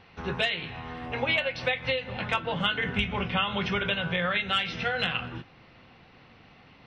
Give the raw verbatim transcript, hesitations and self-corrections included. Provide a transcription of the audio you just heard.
debate. And we had expected a couple hundred people to come, which would have been a very nice turnout.